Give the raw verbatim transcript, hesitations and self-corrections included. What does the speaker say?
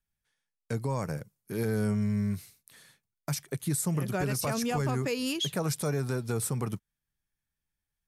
Agora, hum, acho que aqui a sombra Agora, do Pedro Passos Coelho, aquela história da, da sombra do